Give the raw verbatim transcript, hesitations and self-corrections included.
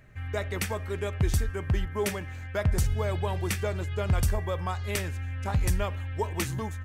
Back and fuck it up, this shit'll be ruined. Back to square one, what's done is done, I covered my ends. Tighten up what was loose.